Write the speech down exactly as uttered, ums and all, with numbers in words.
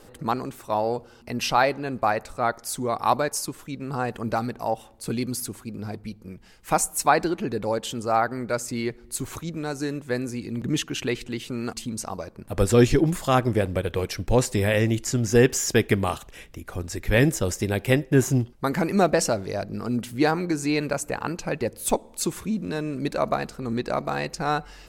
Mann und Frau entscheidenden Beitrag zur Arbeitszufriedenheit und damit auch zur Lebenszufriedenheit bieten. Fast zwei Drittel der Deutschen sagen, dass sie zufriedener sind, wenn sie in gemischtgeschlechtlichen Teams arbeiten. Aber solche Umfragen werden bei der Deutschen Post D H L nicht zum Selbstzweck gemacht. Die Konsequenz aus den Erkenntnissen: Man kann immer besser werden. Und wir haben gesehen, dass der Anteil der top zufriedenen Mitarbeiterinnen und Mitarbeiter